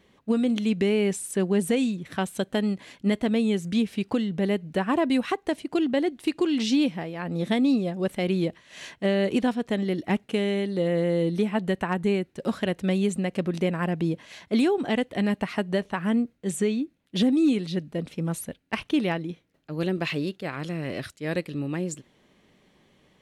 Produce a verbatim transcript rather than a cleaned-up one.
ومن لباس وزي خاصة نتميز به في كل بلد عربي وحتى في كل بلد في كل جهة يعني غنية وثرية، إضافة للأكل لعدة عادات أخرى تميزنا كبلدان عربية. اليوم أردت أن أتحدث عن زي جميل جدا في مصر، أحكي لي عليه. أولا بحييك على اختيارك المميز